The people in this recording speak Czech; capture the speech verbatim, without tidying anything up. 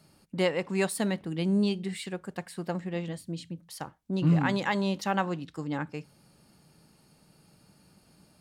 kde, jako v Yosemitu, kde nikdy široko, tak jsou tam všude, že nesmíš mít psa. Nikdy. Hmm. Ani, ani třeba na vodítku v nějakých.